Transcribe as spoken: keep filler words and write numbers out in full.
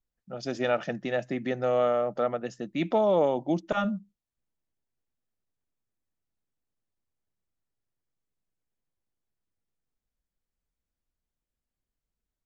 No sé si en Argentina estáis viendo programas de este tipo, ¿os gustan?